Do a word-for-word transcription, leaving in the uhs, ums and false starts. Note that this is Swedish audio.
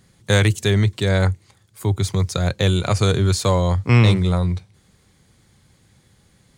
Jag riktar ju mycket fokus mot så här, alltså U S A, mm. England.